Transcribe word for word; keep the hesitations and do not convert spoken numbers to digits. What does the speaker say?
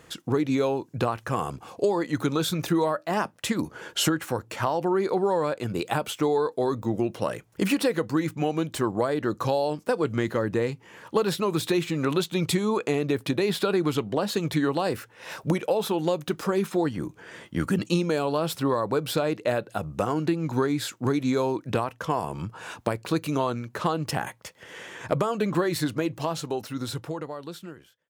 radio dot com. Or you can listen through our app, too. Search for Calvary Aurora in the App Store or Google Play. If you take a brief moment to write or call, that would make our day. Let us know the station you're listening to, and if today's study was a blessing to your life. We'd also love to pray for you. You can email us through our website at abounding grace radio dot com by clicking on Contact. Abounding Grace is made possible through the support of our listeners.